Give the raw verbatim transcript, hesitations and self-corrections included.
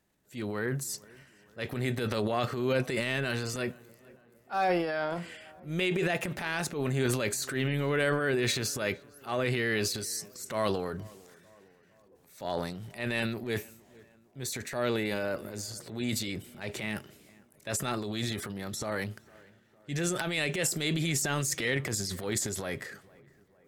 few words. Like when he did the wahoo at the end, I was just like, oh uh, yeah, maybe that can pass. But when he was like screaming or whatever, it's just like all I hear is just Star-Lord falling. And then with Mister Charlie uh, as Luigi, I can't. That's not Luigi for me. I'm sorry. He doesn't. I mean, I guess maybe he sounds scared because his voice is like